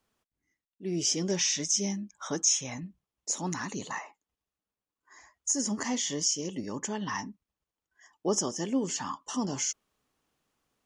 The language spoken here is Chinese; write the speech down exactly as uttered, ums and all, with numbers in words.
旅行的时间和钱从哪里来？自从开始写旅游专栏，我走在路上碰到书